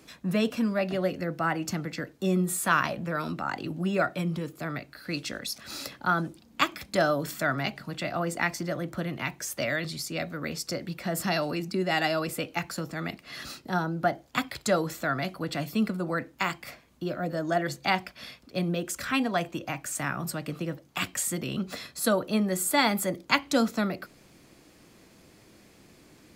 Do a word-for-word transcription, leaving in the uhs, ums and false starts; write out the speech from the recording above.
They can regulate their body temperature inside their own body. We are endothermic creatures. Um, ectothermic, which I always accidentally put an X there. As you see, I've erased it because I always do that. I always say exothermic. Um, but ectothermic, which I think of the word ek, or the letters ek, and makes kind of like the X sound, so I can think of exiting. So in the sense, an ectothermic